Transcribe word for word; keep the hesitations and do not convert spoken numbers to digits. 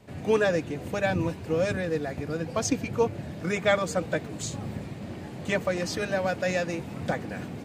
cuna de quien fuera nuestro héroe de la Guerra del Pacífico, Ricardo Santa Cruz, quien falleció en la batalla de Tacna.